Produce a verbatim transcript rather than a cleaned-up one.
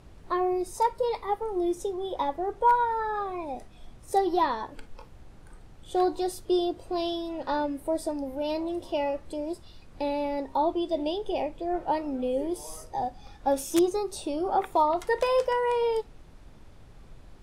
our second ever Lucy we ever bought. So yeah, she'll just be playing um, for some random characters, and I'll be the main character on news uh, of season two of Fall of the Bakery.